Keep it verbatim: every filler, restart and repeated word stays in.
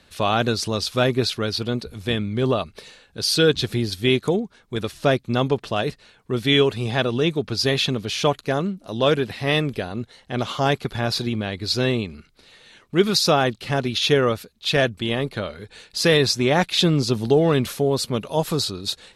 fired as Las Vegas resident Vem Miller. A search of his vehicle with a fake number plate revealed he had illegal possession of a shotgun, a loaded handgun and a high-capacity magazine. Riverside County Sheriff Chad Bianco says the actions of law enforcement officers